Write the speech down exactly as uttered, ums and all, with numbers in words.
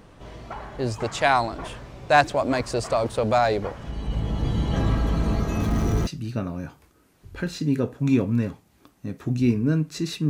is the challenge. That's what makes this dog so valuable. 팔십이가 나와요. 팔십이가 보기에 없네요. 예, 보기에 있는 칠십육